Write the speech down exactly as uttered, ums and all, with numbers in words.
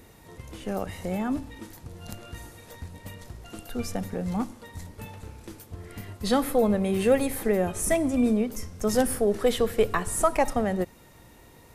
Je referme tout simplement. J'enfourne mes jolies fleurs cinq à dix minutes dans un four préchauffé à cent quatre-vingts degrés.